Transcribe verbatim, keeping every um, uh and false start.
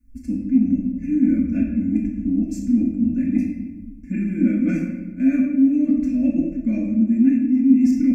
Så vi må prøve ut på språkmodeller. Prøve eh, å ta oppgavene dine inn i språk.